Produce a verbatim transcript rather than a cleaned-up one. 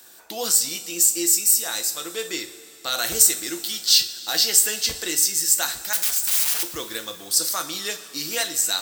doze itens essenciais para o bebê. Para receber o kit, a gestante precisa estar cadastrada no programa Bolsa Família e realizar